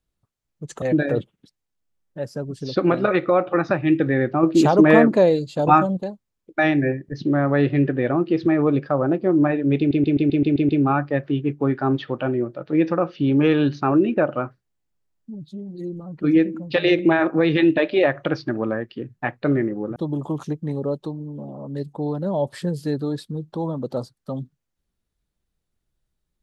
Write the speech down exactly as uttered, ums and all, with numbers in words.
कुछ नहीं। करेक्टर ऐसा कुछ सो लगता है। मतलब एक और थोड़ा सा हिंट दे देता हूँ कि शाहरुख इसमें खान का है, शाहरुख माँ। खान का है। नहीं नहीं, इसमें वही हिंट दे रहा हूँ कि इसमें वो लिखा हुआ है ना कि मैं मेरी team team team team team team team माँ कहती है कि कोई काम छोटा नहीं होता, तो ये थोड़ा फीमेल साउंड नहीं कर रहा? जी, मेरी माँ तो कहती ये, कोई काम चलिए छोटा एक नहीं। मैं वही हिंट है कि एक्ट्रेस ने बोला है, कि एक्टर ने नहीं बोला। तो बिल्कुल क्लिक नहीं हो रहा, तुम अ, मेरे को है ना ऑप्शंस दे दो इसमें तो मैं बता सकता हूँ।